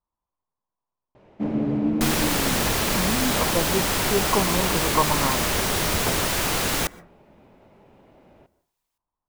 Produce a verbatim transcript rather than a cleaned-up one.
O sea, sí, sí es común que se coman ahora.